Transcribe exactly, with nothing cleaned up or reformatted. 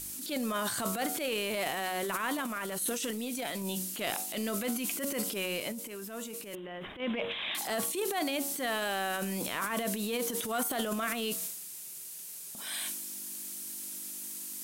يمكن ما خبرتي العالم على السوشيال ميديا انك انه بدك تتركي انت وزوجك السابق، في بنات عربيات تواصلوا معك